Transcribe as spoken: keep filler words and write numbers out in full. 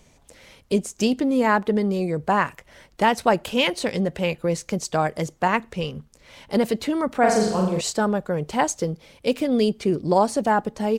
It's deep in the abdomen near your back. That's why cancer in the pancreas can start as back pain. And if a tumor presses on your stomach or intestine, it can lead to loss of appetite,